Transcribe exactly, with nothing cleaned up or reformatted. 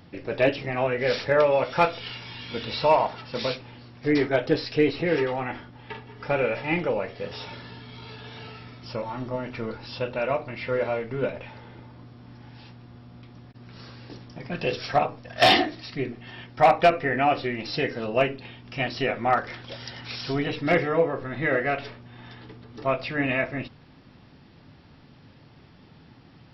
But that you can only get a parallel cut with the saw. So, but here you've got this case here, you want to cut at an angle like this. So I'm going to set that up and show you how to do that. I got this prop, excuse me, propped up here now so you can see it, because the light can't see that mark. So we just measure over from here. I got about three and a half inches.